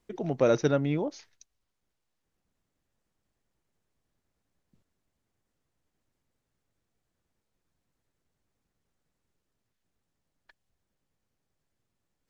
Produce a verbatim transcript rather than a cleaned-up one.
como para ser amigos.